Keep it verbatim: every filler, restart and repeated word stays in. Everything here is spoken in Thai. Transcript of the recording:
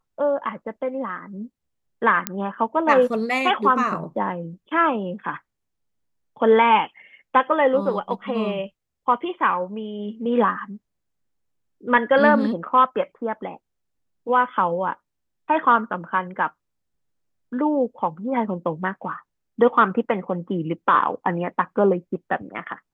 เอออาจจะเป็นหลานหลานไงเขาก็เลยหลานคนแรให้ความกหรือเปล่าสนใจใช่ค่ะคนแรกตั๊กก็เลยอ๋รู้สึกว่าโอเคอพอพี่สาวมีมีหลานมันก็เริ่มอือฮึเห็นข้อเปรียบเทียบแหละว่าเขาอะให้ความสำคัญกับลูกของพี่ชายคนโตมากกว่าด้วยความที่เป็นคนจีนหรือเปล่าอันเนี้ยตั๊กก็เลยคิดแบบเนี้ยค่ะ